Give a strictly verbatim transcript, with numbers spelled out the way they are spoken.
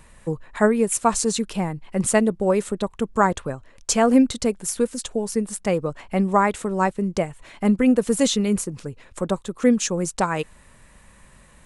Hurry as fast as you can and send a boy for Doctor Brightwell. Tell him to take the swiftest horse in the stable and ride for life and death, and bring the physician instantly, for Doctor Grimshaw is dying.